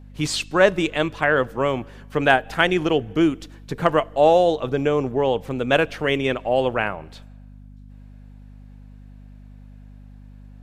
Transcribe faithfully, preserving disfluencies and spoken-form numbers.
He spread the empire of Rome from that tiny little boot to cover all of the known world, from the Mediterranean all around.